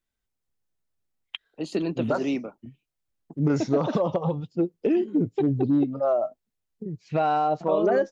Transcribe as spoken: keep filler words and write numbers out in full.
تحس ان انت في بس زريبه. بالظبط. في زريبة. ف... فوالله اه.